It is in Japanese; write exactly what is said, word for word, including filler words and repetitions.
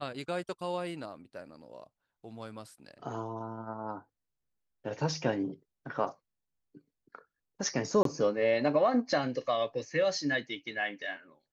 あ、意外と可愛いな、みたいなのは思いますね。ああ、いや確かに、なんか、確かにそうですよね。なんかワンちゃんとかはこう世話しないといけないみたいなの